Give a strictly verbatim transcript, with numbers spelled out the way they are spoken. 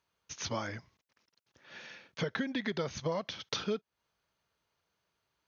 zwei. Verkündige das Wort, tritt